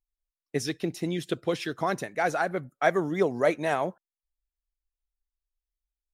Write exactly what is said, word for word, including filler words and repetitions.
is it continues to push your content. Guys, I have a, I have a reel right now